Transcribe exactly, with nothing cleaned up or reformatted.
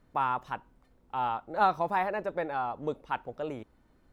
ปลาผัดอ่าขออภัยฮะน่าจะเป็นหมึกผัดผงกะหรี่